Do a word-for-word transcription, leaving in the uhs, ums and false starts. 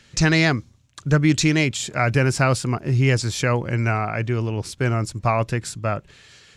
ten a.m. W T N H, uh, Dennis House, he has his show, and uh, I do a little spin on some politics about